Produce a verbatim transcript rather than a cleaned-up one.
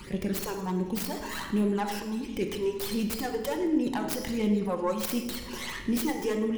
rekeresarana kosa ny amin'ny lafiny teknika hiditra avy hatrany ny antsakrian'ny vaovao isika misy andian'olona